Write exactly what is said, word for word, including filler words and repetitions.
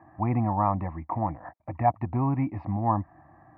waiting around every corner. Adaptability is more important.